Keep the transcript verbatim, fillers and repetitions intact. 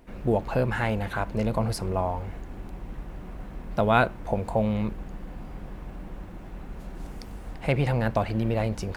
บวกเพิ่มให้นะครับในเรื่องกองทุนสำรองแต่ว่าผมคงให้พี่ทำงานต่อที่นี่ไม่ได้จริง